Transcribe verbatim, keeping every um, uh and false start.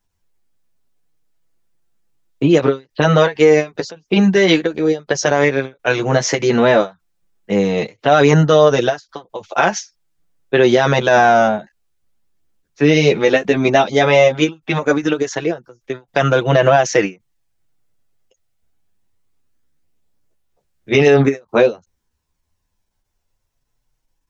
Y aprovechando ahora que empezó el fin de, yo creo que voy a empezar a ver alguna serie nueva. Eh, estaba viendo The Last of Us, pero ya me la, sí, me la he terminado, ya me vi el último capítulo que salió, entonces estoy buscando alguna nueva serie. Viene de un videojuego.